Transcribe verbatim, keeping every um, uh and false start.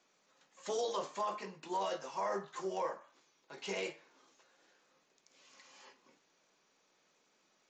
Full of fucking blood, hardcore, okay?